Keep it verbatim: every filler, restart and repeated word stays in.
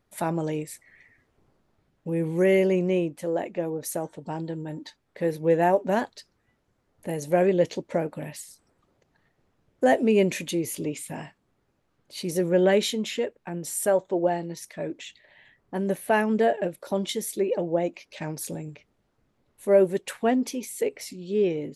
families. We really need to let go of self-abandonment, because without that, there's very little progress. Let me introduce Lisa. She's a relationship and self-awareness coach and the founder of Consciously Awake Counseling. For over twenty-six years,